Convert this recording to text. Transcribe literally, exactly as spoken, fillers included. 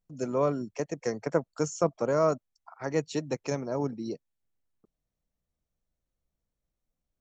اللي هو الكاتب كان كتب قصة بطريقة حاجة تشدك كده من أول دقيقة.